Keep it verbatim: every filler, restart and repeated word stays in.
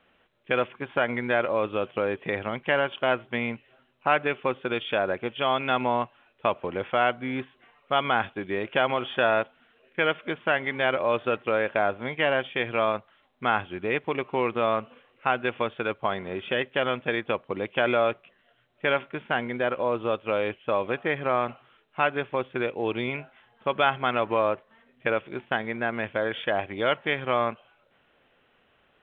ترافیک سنگین در آزادراه تهران کرج قزوین حد فاصله شهرک جهان‌نما تا پل فردیس و محدودیه کمال شهر. ترافیک سنگین در آزادراه قزوین کرج تهران محدوده پل کردان حد فاصله پایینه شهید کلانتری تا پل کلاک. ترافیک سنگین در آزادراه ساوه تهران حد فاصله اورین تا بهمن آباد. ترافیک سنگین در محور شهریار تهران